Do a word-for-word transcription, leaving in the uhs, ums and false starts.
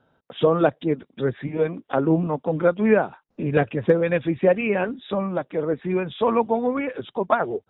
son las que reciben alumnos con gratuidad y las que se beneficiarían son las que reciben solo con copago.